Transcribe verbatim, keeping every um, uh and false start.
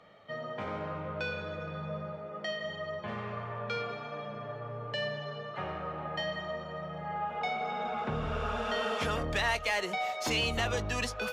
Come back at it. She ain't never do this before.